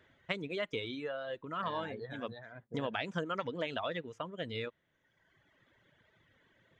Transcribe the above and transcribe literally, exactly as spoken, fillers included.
thấy những cái giá trị uh, của nó à, thôi, nhưng hả, mà nhưng mà bản thân nó nó vẫn len lỏi cho cuộc sống rất là nhiều.